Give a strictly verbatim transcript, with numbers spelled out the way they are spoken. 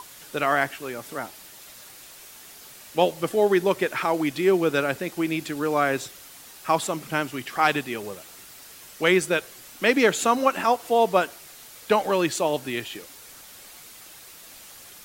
that are actually a threat. Well, before we look at how we deal with it, I think we need to realize how sometimes we try to deal with it. Ways that maybe are somewhat helpful, but don't really solve the issue.